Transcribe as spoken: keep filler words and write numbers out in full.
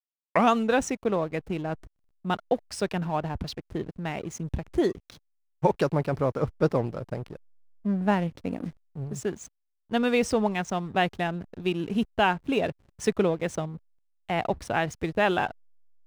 och andra psykologer till att man också kan ha det här perspektivet med i sin praktik. Och att man kan prata öppet om det, tänker jag. Verkligen, mm. precis. Nej, men vi är så många som verkligen vill hitta fler psykologer som eh, också är spirituella.